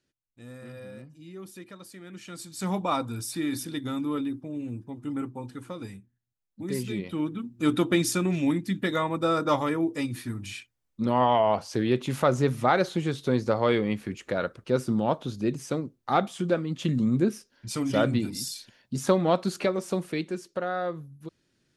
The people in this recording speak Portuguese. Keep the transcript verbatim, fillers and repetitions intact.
É, Uhum. e eu sei que elas têm menos chance de ser roubadas, se, se ligando ali com, com o primeiro ponto que eu falei. Com isso daí Entendi. tudo, eu tô pensando muito em pegar uma da, da Royal Enfield. Nossa, eu ia te fazer várias sugestões da Royal Enfield, cara, porque as motos deles são absurdamente lindas, São sabe? lindas. E, e são motos que elas são feitas para